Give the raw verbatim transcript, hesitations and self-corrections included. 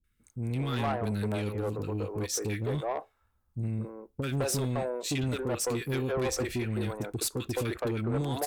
nie mają, mają bynajmniej rodu europejskiego. Pewnie są silne polskie, europejskie firmy, jak typu Spotify, które mocno